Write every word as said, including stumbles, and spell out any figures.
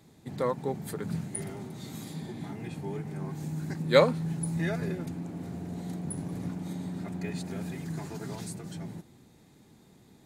Einen Tag geopfert. Ja, das kommt manchmal vor im Jahr. Ja? Ja, ja. Ich habe gestern frei gehabt, den ganzen Tag geschafft.